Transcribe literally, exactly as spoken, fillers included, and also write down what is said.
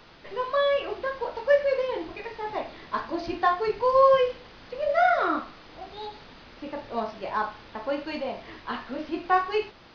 Gamay, og dako. Takoy-koy din. Pakita sa tatay. Ako si Takoy-koy. Sige na. Okay. Sikat, oh, sige, up. Takoy-koy din. Ako si Takoy-koy.